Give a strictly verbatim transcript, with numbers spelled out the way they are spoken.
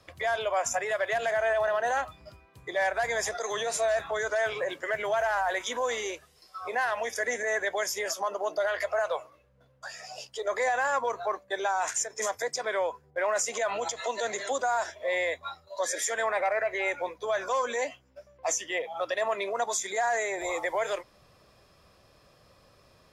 para salir a pelear la carrera de buena manera, y la verdad que me siento orgulloso de haber podido traer el primer lugar a, al equipo y, y nada, muy feliz de, de poder seguir sumando puntos acá en el campeonato. Que no queda nada por, porque es la séptima fecha, pero, pero aún así quedan muchos puntos en disputa. eh, Concepción es una carrera que puntúa el doble, así que no tenemos ninguna posibilidad de, de, de poder dormir.